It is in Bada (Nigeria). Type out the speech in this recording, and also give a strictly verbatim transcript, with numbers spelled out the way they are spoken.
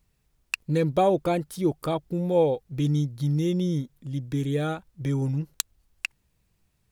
Nembau kantiokaku mo Beni Guineni, Liberia, Bewonu.